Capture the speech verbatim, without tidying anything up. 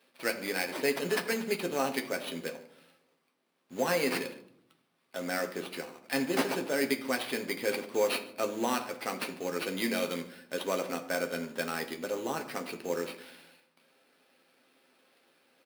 threaten the United States. And this brings me to the larger question, Bill. Why is it America's job? And this is a very big question because, of course, a lot of Trump supporters, and you know them as well, if not better than, than I do, but a lot of Trump supporters